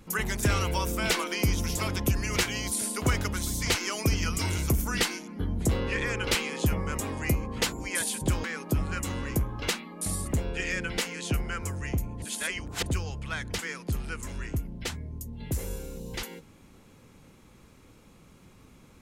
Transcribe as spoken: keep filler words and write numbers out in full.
Breaking down of our families, restructured communities. To wake up and see only your losers are free. Your enemy is your memory. We at your door, mail delivery. Your enemy is your memory. Just now you door, black mail delivery.